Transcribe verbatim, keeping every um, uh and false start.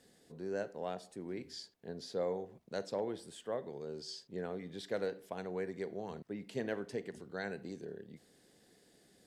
do that the last two weeks. And so that's always the struggle is, you know, you just got to find a way to get one. But you can never take it for granted either. You